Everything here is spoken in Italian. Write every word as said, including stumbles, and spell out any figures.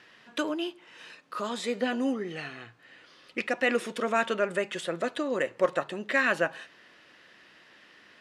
Toni, cose da nulla. Il cappello fu trovato dal vecchio Salvatore, portato in casa.